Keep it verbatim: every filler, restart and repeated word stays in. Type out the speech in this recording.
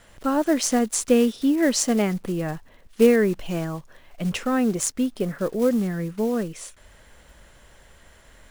"Father said stay here," said Anthea, very pale, and trying to speak in her ordinary voice.